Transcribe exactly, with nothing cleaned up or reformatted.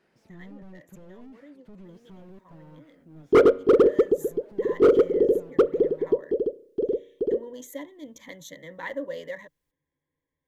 I'm letting know what are you thinking of calling in, because that is your greater power. And when we set an intention, and by the way, there have